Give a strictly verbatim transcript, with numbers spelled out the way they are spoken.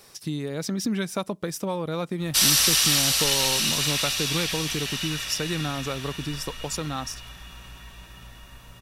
Ja si myslím, že sa to pestovalo relatívne úspešne ako možno tak v tej druhej polovici roku tisícsedemnásť a v roku tisícosemnásť.